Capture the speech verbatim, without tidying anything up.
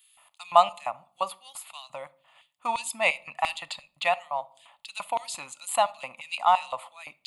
Among them was Wool's father, who was made an adjutant general to the forces assembling in the Isle of Wight.